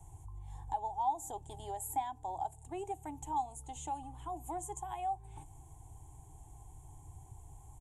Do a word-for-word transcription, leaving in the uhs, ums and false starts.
I will also give you a sample of three different tones to show you how versatile